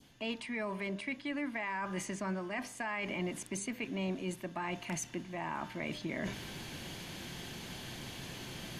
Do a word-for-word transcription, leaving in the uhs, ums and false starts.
Atrioventricular valve. This is on the left side, and its specific name is the bicuspid valve right here.